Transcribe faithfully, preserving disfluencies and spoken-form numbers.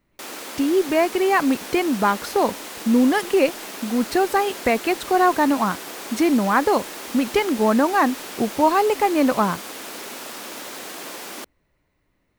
T ᱵᱮᱜ ᱨᱮᱭᱟᱜ ᱢᱤᱫᱴᱟᱝ ᱵᱟᱠᱥᱚ ᱱᱩᱱᱟᱹᱜ ᱜᱮ ᱜᱩᱪᱷᱟᱹᱣ ᱥᱟᱹᱦᱤᱡ ᱯᱮᱠᱮᱡ ᱠᱚᱨᱟᱣ ᱜᱟᱱᱚᱜᱼᱟ ᱡᱮ ᱱᱚᱶᱟ ᱫᱚ ᱢᱤᱫᱴᱟᱝ ᱜᱚᱱᱚᱝᱼᱟᱱ ᱩᱯᱚᱦᱟᱨ ᱞᱮᱠᱟ ᱧᱮᱞᱚᱜᱼᱟ ᱾